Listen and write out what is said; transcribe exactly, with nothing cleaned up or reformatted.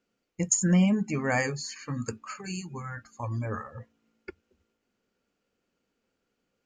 Its name derives from the Cree word for mirror.